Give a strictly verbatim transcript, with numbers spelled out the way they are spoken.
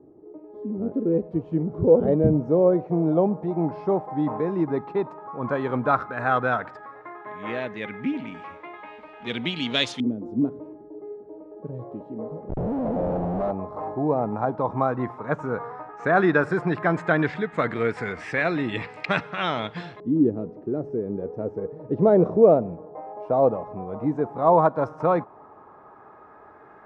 Sie hat Rettich im Korb. Einen solchen lumpigen Schuft wie Billy the Kid unter ihrem Dach beherbergt. Ja, der Billy. Der Billy weiß, wie man's macht. Rettich im Korb. Oh Mann, Juan, halt doch mal die Fresse. Sally, das ist nicht ganz deine Schlüpfergröße. Sally. Die hat Klasse in der Tasse. Ich meine, Juan, schau doch nur, diese Frau hat das Zeug...